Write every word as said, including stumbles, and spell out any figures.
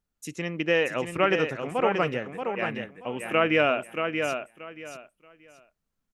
City'nin bir de City'nin Avustralya'da bir de takım var, oradan geldi. Var, oradan yani, geldi. Avustralya, yani, Avustralya, Avustralya,